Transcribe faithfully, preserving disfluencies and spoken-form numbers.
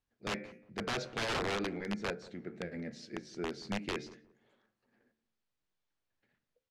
Like the best player rarely wins that stupid thing. It's it's the sneakiest.